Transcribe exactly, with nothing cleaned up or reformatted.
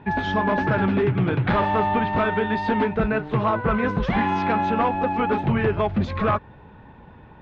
Schon aus deinem Leben mit. Krass, dass du dich freiwillig im Internet so hart blamierst. Du spielst dich ganz schön auf dafür, dass du hierauf nicht klar